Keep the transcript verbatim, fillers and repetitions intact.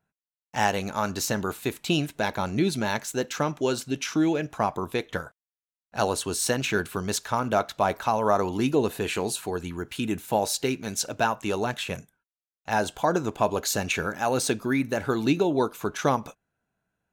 adding on December fifteenth back on Newsmax that Trump was the true and proper victor. Ellis was censured for misconduct by Colorado legal officials for the repeated false statements about the election. As part of the public censure, Ellis agreed that her legal work for Trump